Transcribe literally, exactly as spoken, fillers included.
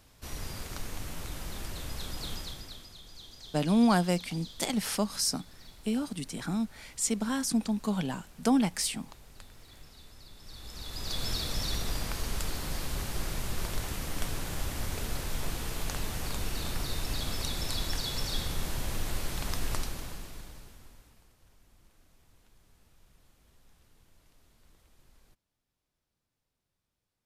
Ballon avec une telle force, et hors du terrain, ses bras sont encore là, dans l'action.